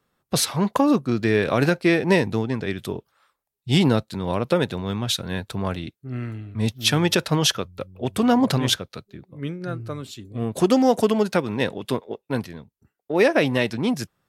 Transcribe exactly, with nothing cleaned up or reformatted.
さん家族であれだけね、同年代いるといいなっていうのを改めて思いましたね、泊まり。うん、めちゃめちゃ楽しかった。大人も楽しかったっていうか。みんな楽しいね。うん、子供は子供で多分ね、おとなんていうの、親がいないと人数